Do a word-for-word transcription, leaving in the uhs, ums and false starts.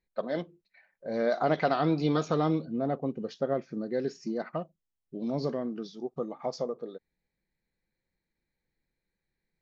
تمام. آه، انا كان عندي مثلا ان انا كنت بشتغل في مجال السياحه، ونظرا للظروف اللي حصلت اللي